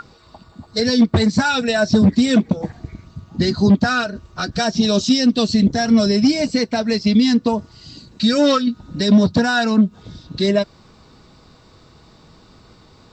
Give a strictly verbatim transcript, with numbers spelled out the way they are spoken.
Era impensable hace un tiempo de juntar a casi doscientos internos de diez establecimientos que hoy demostraron que la